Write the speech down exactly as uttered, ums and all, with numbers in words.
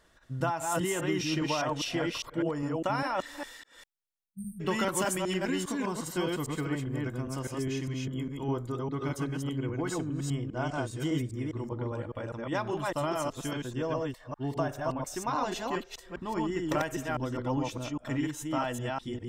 до следующего чекпоинта. До конца мини-игры сколько у нас остается вообще времени? До конца следующей мини-игры, до, до конца мини-игры восемь дней, да, то есть девять дней, грубо говоря. Поэтому я буду стараться все это делать, лутать по максималочке, ну и тратить благополучно кристаллики.